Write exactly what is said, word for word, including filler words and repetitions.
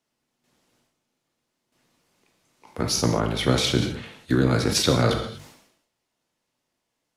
Once the mind is rested, you realize it still has